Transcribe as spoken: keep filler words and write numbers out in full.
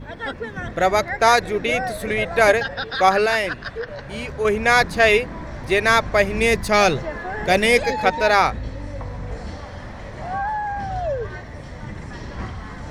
प्रवक्ता जूडिथ स्लूटर कहलनि ई ओहिना छै जेना पहिने छल, कनेक खतरा।